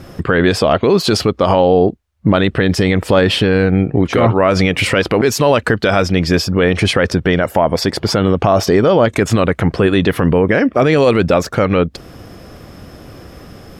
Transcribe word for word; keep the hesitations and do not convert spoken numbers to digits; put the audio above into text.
in previous cycles, just with the whole money printing, inflation, we've sure. got rising interest rates. But it's not like crypto hasn't existed where interest rates have been at five or six percent in the past either. Like, it's not a completely different ballgame. I think a lot of it does come to